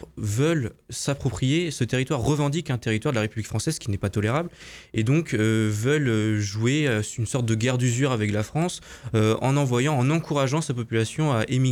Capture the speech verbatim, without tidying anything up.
veulent s'approprier ce territoire, revendiquent un territoire de la République française qui n'est pas tolérable, et donc euh, veulent jouer une sorte de guerre d'usure avec la France euh, en envoyant, en encourageant sa population à émigrer